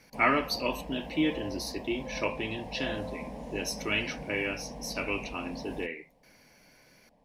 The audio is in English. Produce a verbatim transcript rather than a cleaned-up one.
Arabs often appeared in the city, shopping and chanting their strange prayers several times a day.